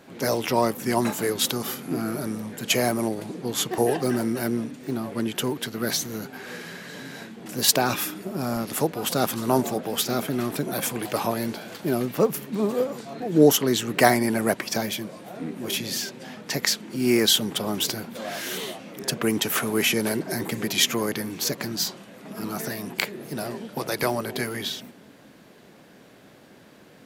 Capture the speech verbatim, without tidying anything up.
They'll drive the on-field stuff, uh, and the chairman will, will support them. And, and you know, when you talk to the rest of the the staff, uh, the football staff and the non-football staff, you know, I think they're fully behind. You know, Walsall is regaining a reputation, which is takes years sometimes to to bring to fruition and, and can be destroyed in seconds. And I think, you know, what they don't want to do is